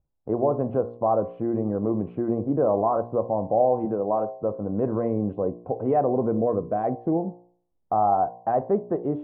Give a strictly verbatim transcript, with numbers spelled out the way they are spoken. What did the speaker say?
it wasn't just spot-up shooting or movement shooting. He did a lot of stuff on ball. He did a lot of stuff in the mid-range. Like, he had a little bit more of a bag to him. Uh, I think the issue